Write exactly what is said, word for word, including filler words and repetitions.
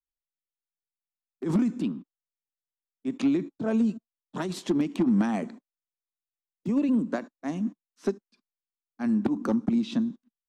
everything. It literally tries to make you mad. During that time, sit and do completion